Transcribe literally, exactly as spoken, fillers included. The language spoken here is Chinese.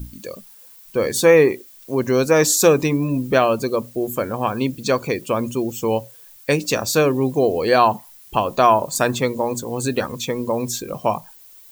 的。对，所以我觉得在设定目标的这个部分的话，你比较可以专注说，诶，假设如果我要跑到三千公尺或是两千公尺的话，